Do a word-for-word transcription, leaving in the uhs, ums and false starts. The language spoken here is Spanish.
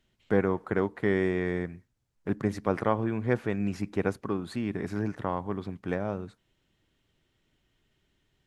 pero creo que el principal trabajo de un jefe ni siquiera es producir, ese es el trabajo de los empleados.